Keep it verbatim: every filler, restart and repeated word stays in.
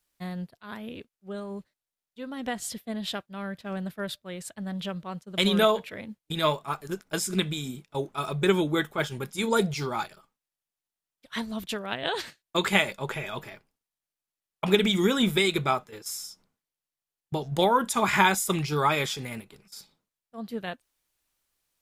and I will do my best to finish up Naruto in the first place, and then jump onto the and Boruto you know, train. You know, uh, this is gonna be a, a bit of a weird question, but do you like Jiraiya? I love Jiraiya. Okay, okay, okay. I'm gonna be really vague about this, but Boruto has some Jiraiya shenanigans. Don't do that.